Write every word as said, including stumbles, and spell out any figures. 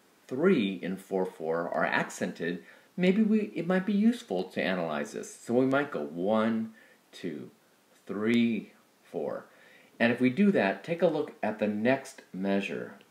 three in four four are accented, maybe we it might be useful to analyze this. So we might go one, two, three, four. And if we do that, take a look at the next measure.